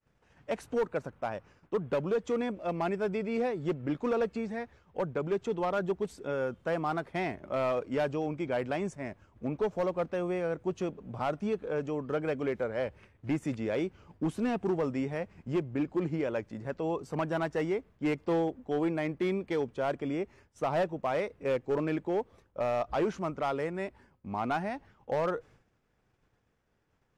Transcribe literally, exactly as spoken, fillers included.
Export कर सकता है। तो डब्ल्यू एच ओ ने मान्यता दे दी है, ये बिल्कुल अलग चीज है। और डब्ल्यू एच ओ द्वारा जो कुछ तय मानक हैं या जो उनकी गाइडलाइंस हैं उनको फॉलो करते हुए अगर कुछ भारतीय जो ड्रग रेगुलेटर है डी सी जी आई उसने अप्रूवल दी है, ये बिल्कुल ही अलग चीज है। तो समझ जाना चाहिए कि एक तो कोविड नाइन्टीन के उपचार के लिए सहायक उपाय कोरोनिल को आयुष मंत्रालय ने माना है और